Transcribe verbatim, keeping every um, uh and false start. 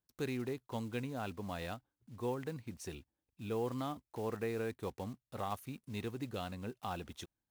റാസ്പെറിയുടെ Konkani ആൽബമായ golden ഹിറ്റ്സിൽ Lorna കോർഡെയ്റോയ്ക്കൊപ്പം Rafi നിരവധി ഗാനങ്ങൾ ആലപിച്ചു.